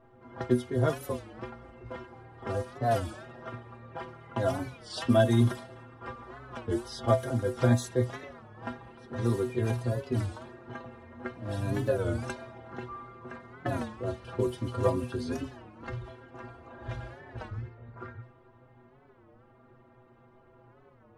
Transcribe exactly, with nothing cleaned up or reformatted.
It's be helpful. Like that. Yeah, it's muddy. It's hot on the plastic. It's a little bit irritating. And uh, yeah, it's about fourteen kilometers in.